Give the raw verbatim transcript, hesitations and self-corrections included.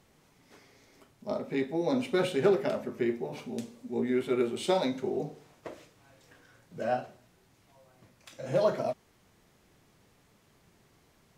A lot of people, and especially helicopter people, will, will use it as a selling tool that a helicopter